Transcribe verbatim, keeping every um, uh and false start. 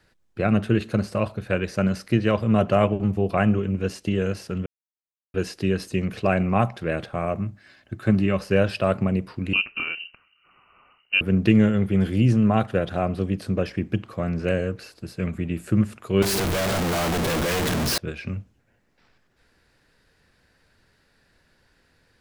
Ja, natürlich kann es da auch gefährlich sein. Es geht ja auch immer darum, worein du investierst. Investierst, die einen kleinen Marktwert haben, da können die auch sehr stark manipulieren. Wenn Dinge irgendwie einen riesen Marktwert haben, so wie zum Beispiel Bitcoin selbst, das ist irgendwie die fünftgrößte Wertanlage der Welt inzwischen.